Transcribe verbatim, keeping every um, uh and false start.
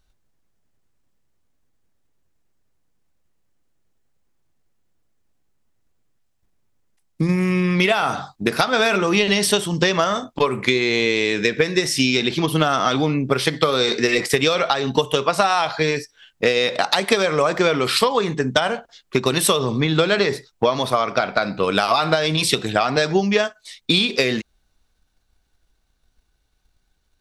Mm, mirá, déjame verlo bien, eso es un tema, porque depende si elegimos una- algún proyecto de- del exterior, hay un costo de pasajes, eh, hay que verlo, hay que verlo. Yo voy a intentar que con esos dos mil dólares podamos abarcar tanto la banda de inicio, que es la banda de cumbia, y el